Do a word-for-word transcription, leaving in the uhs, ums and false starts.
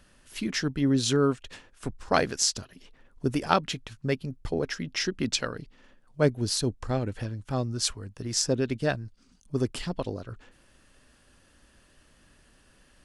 future be reserved for private study, with the object of making poetry tributary. Wegg was so proud of having found this word that he said it again, with a capital letter.